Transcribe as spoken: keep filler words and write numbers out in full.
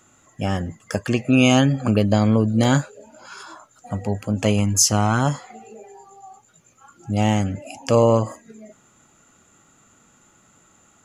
Yan, pagka-click nyo yan, magda-download na. At napupunta yan sa yan, ito